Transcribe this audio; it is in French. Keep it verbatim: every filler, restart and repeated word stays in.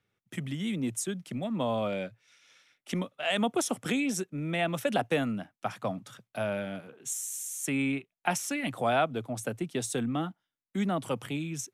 publié une étude qui, moi, m'a... Euh, qui m'a elle m'a pas surprise, mais elle m'a fait de la peine, par contre. Euh, c'est assez incroyable de constater qu'il y a seulement une entreprise